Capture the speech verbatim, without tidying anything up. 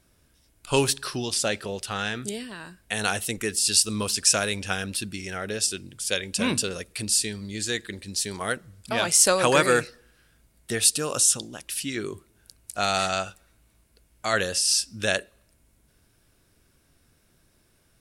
post-cool cycle time. Yeah. And I think it's just the most exciting time to be an artist, and exciting time mm. to like consume music and consume art. Oh, yeah. I so agree. However, there's still a select few uh, artists that